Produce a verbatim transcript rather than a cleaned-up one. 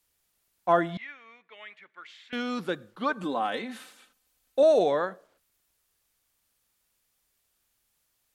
Are you going to pursue the good life, or